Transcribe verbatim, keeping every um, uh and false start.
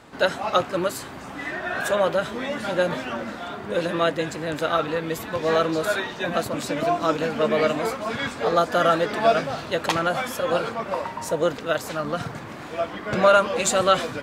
Aklımız Soma'da neden böyle madencilerimiz, abilerimiz, babalarımız, onlar sonuçta bizim abilerimiz, babalarımız. Allah'tan rahmet diliyorum. Yakınlarına sabır, sabır versin Allah. Umarım inşallah